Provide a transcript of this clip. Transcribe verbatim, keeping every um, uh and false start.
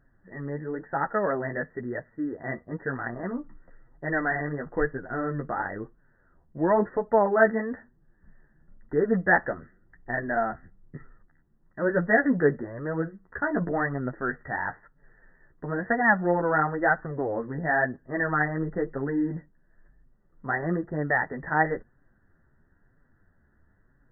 In Major League Soccer, Orlando City F C and Inter Miami. Inter Miami, of course, is owned by world football legend David Beckham. And uh, it was a very good game. It was kind of boring in the first half. But when the second half rolled around, we got some goals. We had Inter Miami take the lead. Miami came back and tied it.